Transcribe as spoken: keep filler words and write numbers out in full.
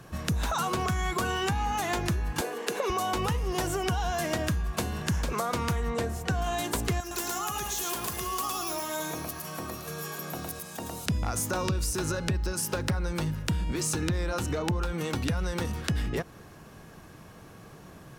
А мы гуляем, мама не знает, мама не знает, с кем ты ночью плануешь. А столы все забиты стаканами, веселей разговорами пьяными. Я